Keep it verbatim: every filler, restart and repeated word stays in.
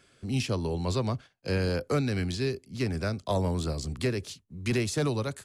İnşallah olmaz ama e, önlememizi yeniden almamız lazım. Gerek bireysel olarak